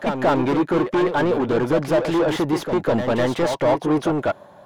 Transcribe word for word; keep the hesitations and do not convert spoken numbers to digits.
कामगिरी करपी आनी उदरगत जातली अशें दिसपी कंपन्यांचे स्टॉक वेंचून काड।